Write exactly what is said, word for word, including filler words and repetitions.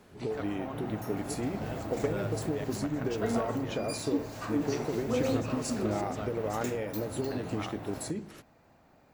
Tudi, tudi policiji. Obenem pa smo opazili, da je v zadnjem času nekoliko večji pritisk na delovanje nadzornih inštitucij.